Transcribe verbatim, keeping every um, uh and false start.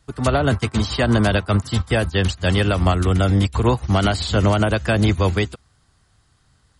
Malala ny teknisianina miaraka amintsika James Daniel Malona micro manasitra anao anaraka ny vaovao eto.